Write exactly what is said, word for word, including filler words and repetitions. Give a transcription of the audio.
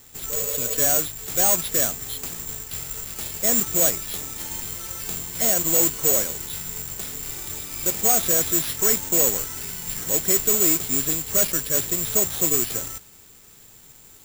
such as valve stems, end plates, and load coils. The process is straightforward. Locate the leak using pressure testing soap solution.